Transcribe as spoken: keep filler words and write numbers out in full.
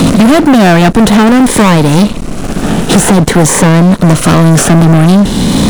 "You had Mary up in town on Friday," he said to his son on the following Sunday morning.